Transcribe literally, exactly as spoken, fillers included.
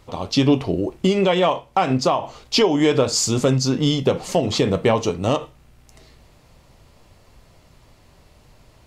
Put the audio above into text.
基督徒应该要按照旧约的十分之一的奉献的标准呢？